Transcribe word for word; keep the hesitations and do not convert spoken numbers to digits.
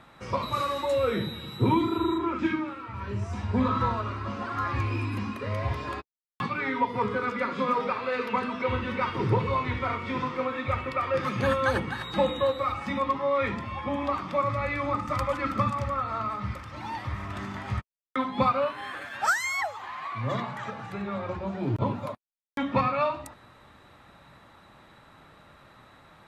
Para no boi, pula fora. Abriu a porteira, viajou, é o Galego, vai no cama de gato, rodou ali pertinho no cama de gato, o Galego, João, voltou pra cima do boi, pula fora daí, uma salva de palmas. Parou. Nossa Senhora, vamos, vamos. Parou.